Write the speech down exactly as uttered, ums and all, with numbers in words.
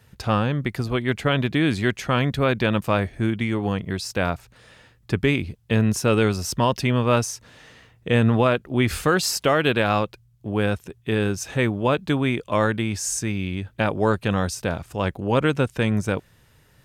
time, because what you're trying to do is you're trying to identify who do you want your staff to be. And so there was a small team of us, and what we first started out with is, hey, what do we already see at work in our staff? Like, what are the things that